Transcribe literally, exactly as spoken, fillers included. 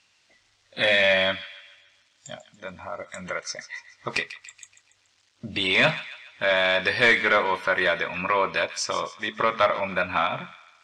Eh, ja, den har ändrat sig. Okej. Okay. B. Eh, det högre och färgade området. Så vi pratar om den här.